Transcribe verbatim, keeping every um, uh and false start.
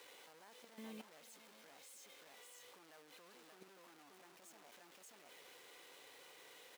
La Lateran University Press, Press con l'autore e conducono Franca Salerno.